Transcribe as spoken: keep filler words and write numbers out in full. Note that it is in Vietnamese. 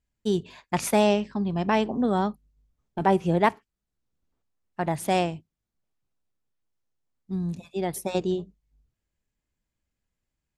Thì đặt xe, không thì máy bay cũng được. Máy bay thì hơi đắt. Hoặc đặt xe. Ừ, thế đi đặt xe đi.